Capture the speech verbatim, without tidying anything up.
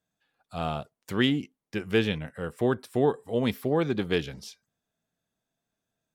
Uh, three division or four, four, only four of the divisions